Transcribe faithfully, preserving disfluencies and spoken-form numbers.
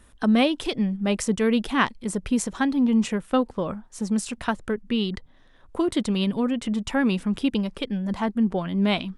A May kitten makes a dirty cat is a piece of Huntingdonshire folklore, says Mister Cuthbert Bede, quoted to me in order to deter me from keeping a kitten that had been born in May.